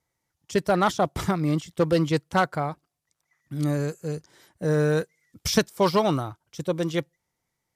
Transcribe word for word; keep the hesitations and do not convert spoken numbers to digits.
czy ta nasza pamięć to będzie taka yy, yy, przetworzona, czy to będzie